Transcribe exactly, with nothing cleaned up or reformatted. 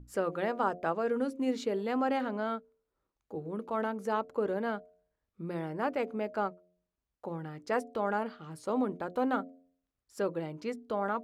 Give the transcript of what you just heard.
सगळें वातावरणूच निर्शेल्लें मरे हांगां. कोण कोणाक जाप करना, मेळनात एकामेकांक, कोणाच्याच तोंडार हांसो म्हणटा तो ना, सगळ्यांचींच तोंडां